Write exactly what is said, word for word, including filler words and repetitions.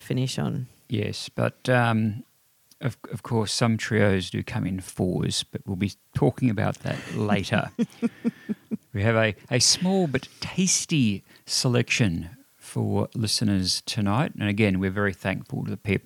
finish on. Yes, but um, of of course some trios do come in fours, but we'll be talking about that later. We have a, a small but tasty selection for listeners tonight. And again, we're very thankful to the people